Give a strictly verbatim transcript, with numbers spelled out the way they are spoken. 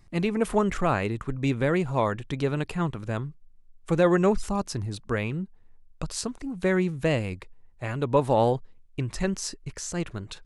and even if one tried, it would be very hard to give an account of them, for there were no thoughts in his brain, but something very vague, and, above all, intense excitement.